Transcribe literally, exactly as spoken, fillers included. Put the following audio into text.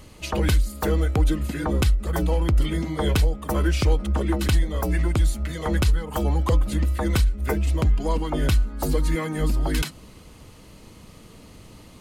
Что есть стены у дельфина, коридоры длинные, окна, решетка, литрина, и люди спинами кверху, ну как дельфины в вечном плавании, злодеяния злые.